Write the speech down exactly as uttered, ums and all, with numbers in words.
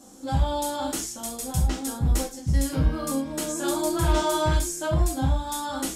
lost, so lost, don't know what to do. So lost, so lost.